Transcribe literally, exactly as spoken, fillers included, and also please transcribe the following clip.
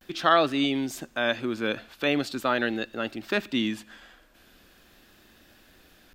Charles Eames, uh, who was a famous designer in the nineteen fifties,